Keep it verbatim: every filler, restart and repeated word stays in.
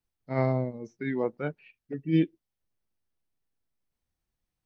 हाँ सही बात है क्योंकि